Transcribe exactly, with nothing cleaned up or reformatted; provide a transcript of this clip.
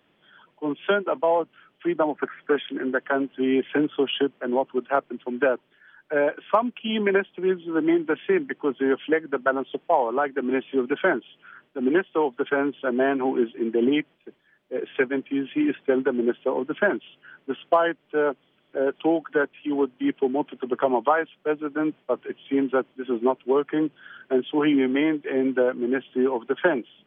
concerned about freedom of expression in the country, censorship, and what would happen from that. Uh, some key ministries remain the same because they reflect the balance of power, like the Ministry of Defense. The Minister of Defense, a man who is in the late uh, seventies, he is still the Minister of Defense, despite uh, uh, talk that he would be promoted to become a vice president, but it seems that this is not working, and so he remained in the Ministry of Defense.